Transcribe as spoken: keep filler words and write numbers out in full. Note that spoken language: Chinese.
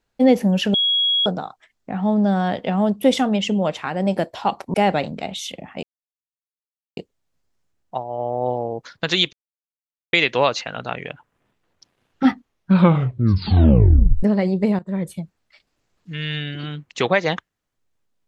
那层是个的，然后呢，然后最上面是抹茶的那个 top 盖吧，应该是还有。哦，那这一杯得多少钱呢？大约？啊，得了一杯要多少钱？嗯，九块钱。